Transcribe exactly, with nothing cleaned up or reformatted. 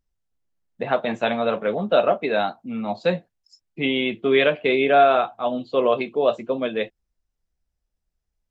Deja pensar en otra pregunta rápida. No sé. Si tuvieras que ir a, a un zoológico, así como el de